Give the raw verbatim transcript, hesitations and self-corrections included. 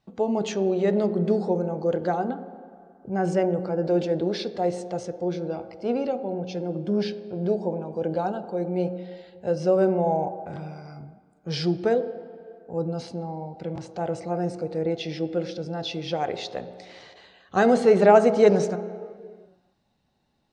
Pomoću jednog duhovnog organa na zemlju kada dođe duša, taj, ta se požuda aktivira pomoću jednog duš, duhovnog organa kojeg mi zovemo e, župel, odnosno prema staroslavenskoj toj riječi župel, što znači žarište. Ajmo se izraziti jednostavno.